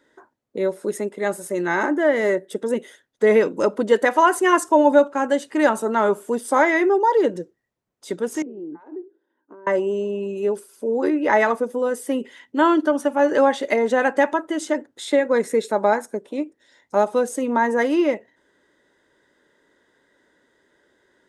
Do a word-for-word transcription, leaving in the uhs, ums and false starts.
Eu fui sem criança, sem nada, é tipo assim, ter eu podia até falar assim: "Ah, se comoveu por causa das criança", não, eu fui só eu e meu marido, tipo assim, Sim. sabe. Aí eu fui, aí ela foi e falou assim: "Não, então você faz", eu achei eh, já era até pra ter che chego as cesta básica aqui, ela falou assim: "Mas aí"